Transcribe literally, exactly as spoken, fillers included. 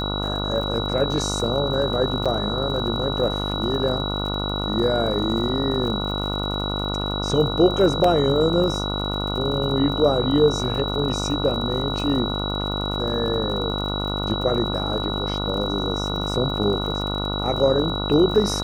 é, é tradição, né? Vai de baiana, de mãe para filha. E aí são poucas baianas com iguarias reconhecidamente é, de qualidade, gostosas assim. São poucas. Agora, em toda esquina